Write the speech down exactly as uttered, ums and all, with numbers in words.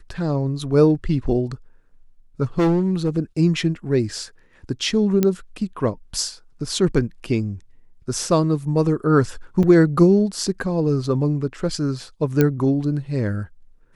towns well-peopled, the homes of an ancient race, the children of Cecrops, the Serpent King, the son of Mother Earth, who wear gold cicalas among the tresses of their golden hair.